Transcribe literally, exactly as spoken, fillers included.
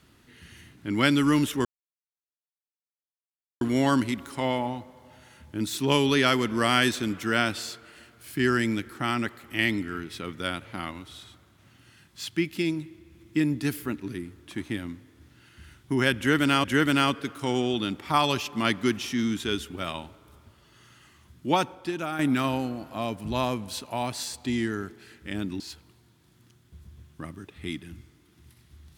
And when the rooms were warm, he'd call, and slowly I would rise and dress, fearing the chronic angers of that house, speaking indifferently to him, who had driven out, driven out the cold and polished my good shoes as well. What did I know of love's austere and Robert Hayden.